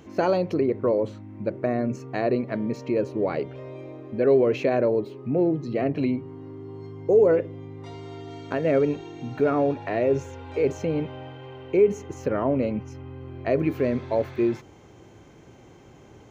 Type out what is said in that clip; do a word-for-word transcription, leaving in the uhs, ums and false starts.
silently across the pans, adding a mysterious vibe. The rover shadows moves gently over uneven ground as it's seen its surroundings. Every frame of this